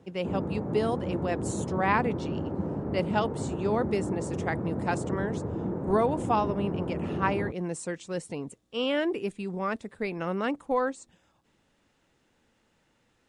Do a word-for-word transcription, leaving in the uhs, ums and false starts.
They help you build a web strategy that helps your business attract new customers, grow a following, and get higher in the search listings. And if you want to create an online course